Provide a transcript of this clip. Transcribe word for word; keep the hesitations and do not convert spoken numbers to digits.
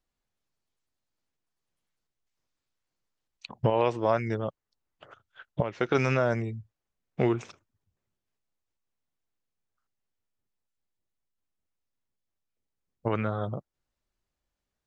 هو غصب عني بقى. هو الفكرة ان انا يعني. قول. هو انا